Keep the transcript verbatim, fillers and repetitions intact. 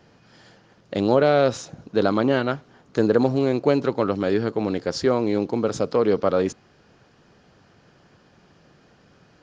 En horas de la mañana tendremos un encuentro con los medios de comunicación y un conversatorio para